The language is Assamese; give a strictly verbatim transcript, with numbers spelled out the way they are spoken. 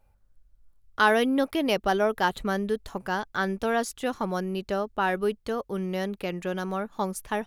আৰণ্যকে নেপালৰ কাঠমাণ্ডুত থকা আন্তঃৰাষ্ট্ৰীয় সমন্বিত পাৰ্বত্য উন্নয়ন কেন্দ্ৰ নামৰ সংস্থাৰ